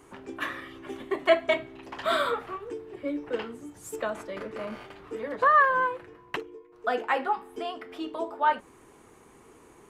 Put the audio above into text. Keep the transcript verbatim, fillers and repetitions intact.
I hate this. It's disgusting, okay? You're Bye! Like, I don't think people quite